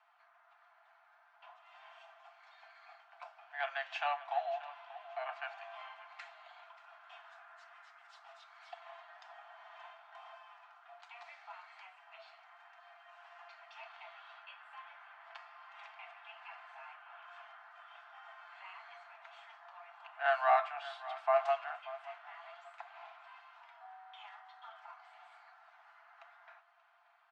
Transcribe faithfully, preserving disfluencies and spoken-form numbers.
We got Nick Chubb gold out of fifty. Every box has a mission. To protect everything inside and everything outside. That is where the shrimp lord lives. Aaron Rodgers, five hundred. Count on boxes.